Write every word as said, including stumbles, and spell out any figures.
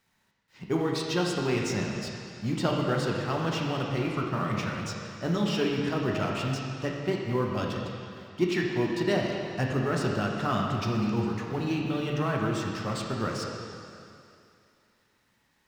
It works just the way it sounds. You tell Progressive how much you want to pay for car insurance, and they'll show you coverage options that fit your budget. Get your quote today at Progressive dot com to join the over twenty-eight million drivers who trust Progressive.